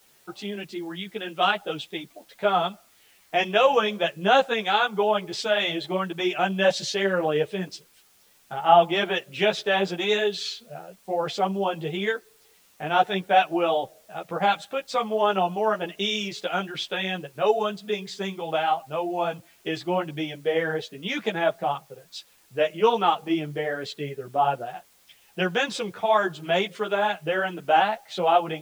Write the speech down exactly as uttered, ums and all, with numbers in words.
opportunity where you can invite those people to come, and knowing that nothing I'm going to say is going to be unnecessarily offensive. Uh, I'll give it just as it is uh, for someone to hear, and I think that will uh, perhaps put someone on more of an ease to understand that no one's being singled out, no one is going to be embarrassed, and you can have confidence that you'll not be embarrassed either by that. There have been some cards made for that. They're in the back, so I would